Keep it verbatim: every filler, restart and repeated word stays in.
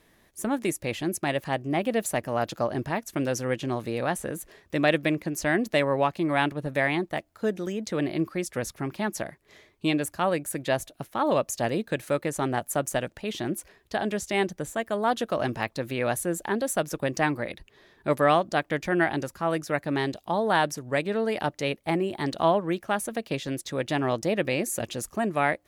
Some of these patients might have had negative psychological impacts from those original V O Ss. They might have been concerned they were walking around with a variant that could lead to an increased risk from cancer. He and his colleagues suggest a follow-up study could focus on that subset of patients to understand the psychological impact of V O Ss and a subsequent downgrade. Overall, Doctor Turner and his colleagues recommend all labs regularly update any and all reclassifications to a general database, such as ClinVar,